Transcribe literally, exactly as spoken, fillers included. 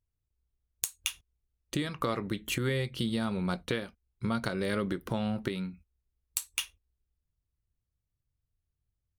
Tyen kot obicwe ki yamo matek ma kalelo obipong piny.